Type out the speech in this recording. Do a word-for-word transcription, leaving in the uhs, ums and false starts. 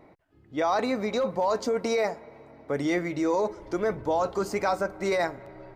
यार ये वीडियो बहुत छोटी है पर ये वीडियो तुम्हें बहुत कुछ सिखा सकती है।